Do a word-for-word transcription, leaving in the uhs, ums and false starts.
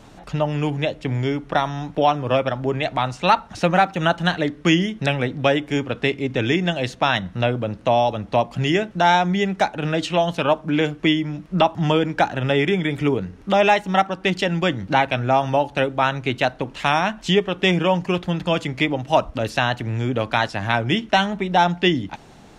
นองนูเนี่ยจุ่มงือปรำปอนมรอยปรำบุญเนี่ยบานสลับสำหรับจำนัดธนาเลยปีนั่งเลยใบคือประเทศอิตาลีนั่งไอสเปนในบรรทอบรรทอบขณีดาเมียนกะในฉลองสำหรับเลือปีดับเมินกะในเรียงเรียงขลุ่นโดยไล่สำหรับประเทศเชนบินได้กันลองมอกตระบานเกิดจัดตกท้าเชียประเทศรองครัวทุนทงจึงเก็บบอมพอดโดยซาจุ่มงือดอกกาสหาวนี้ตั้งปีดามตี